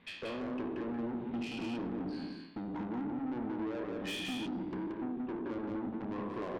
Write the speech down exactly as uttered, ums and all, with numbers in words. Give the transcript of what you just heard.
Estão tocando instrumentos, incluindo uma mulher vestida de preto tocando uma flauta.